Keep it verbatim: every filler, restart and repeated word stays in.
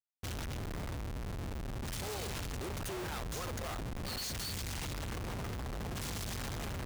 Hold. Route two out. One o'clock.